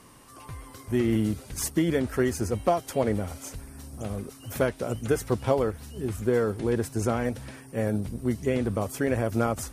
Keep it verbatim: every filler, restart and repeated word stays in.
The speed increase is about twenty knots. Uh, in fact, uh, this propeller is their latest design, and we gained about three and a half knots